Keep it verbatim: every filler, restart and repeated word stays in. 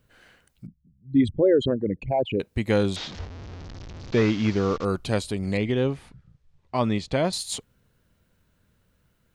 these players aren't going to catch it because they either are testing negative on these tests